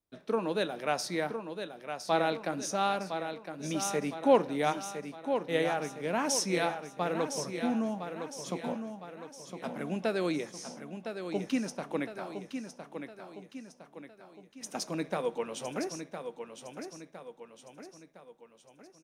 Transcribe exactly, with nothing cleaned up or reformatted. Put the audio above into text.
el trono de la gracia, trono de la gracia para alcanzar, para alcanzar misericordia, misericordia y hallar gracia para el oportuno socorro. La pregunta de hoy es, la pregunta de hoy ¿con quién estás conectado? ¿Con quién estás conectado? ¿Con quién estás conectado? ¿Estás conectado con los hombres? ¿Estás conectado con los hombres? ¿Estás conectado con los hombres?